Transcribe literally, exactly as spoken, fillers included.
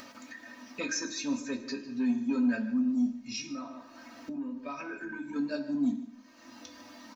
Exception faite de Yonaguni-jima, où l'on parle le yonaguni.